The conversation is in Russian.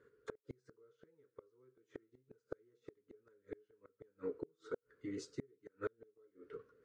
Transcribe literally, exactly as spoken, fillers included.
Такие соглашения позволят учредить настоящий региональный режим обменного курса и ввести региональную валюту.